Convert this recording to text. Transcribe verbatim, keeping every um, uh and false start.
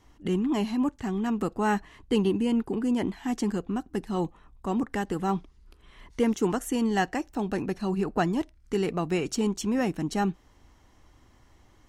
Đến ngày hai mươi mốt tháng năm vừa qua, tỉnh Điện Biên cũng ghi nhận hai trường hợp mắc bạch hầu, có một ca tử vong. Tiêm chủng vaccine là cách phòng bệnh bạch hầu hiệu quả nhất, tỷ lệ bảo vệ trên chín mươi bảy phần trăm.